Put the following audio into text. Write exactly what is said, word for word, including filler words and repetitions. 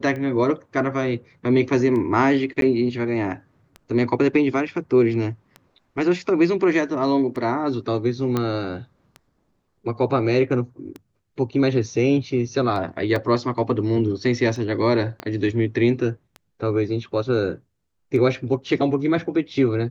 técnica agora, o cara vai, vai meio que fazer mágica e a gente vai ganhar. Também a Copa depende de vários fatores, né? Mas eu acho que talvez um projeto a longo prazo, talvez uma, uma Copa América no- um pouquinho mais recente, sei lá, aí a próxima Copa do Mundo, sem ser essa de agora, a de dois mil e trinta, talvez a gente possa, eu acho que um pouco, chegar um pouquinho mais competitivo, né?